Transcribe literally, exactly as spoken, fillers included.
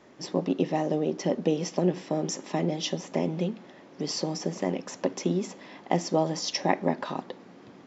This will be evaluated based on a firm's financial standing, resources and expertise, as well as track record.